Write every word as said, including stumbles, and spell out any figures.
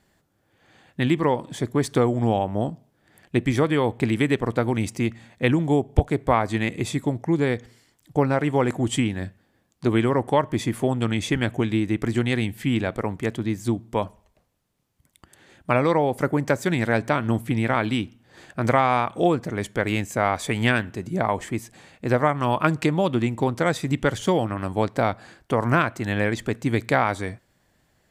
Nel libro Se questo è un uomo, l'episodio che li vede protagonisti è lungo poche pagine e si conclude con l'arrivo alle cucine, dove i loro corpi si fondono insieme a quelli dei prigionieri in fila per un piatto di zuppa. Ma la loro frequentazione in realtà non finirà lì, andrà oltre l'esperienza segnante di Auschwitz ed avranno anche modo di incontrarsi di persona una volta tornati nelle rispettive case.